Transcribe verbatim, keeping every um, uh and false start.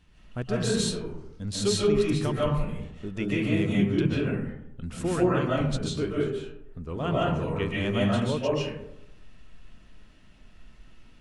I did so, and so pleased the company that they gave me a good dinner, and four ninepence to boot, and the landlord gave me a night's lodging.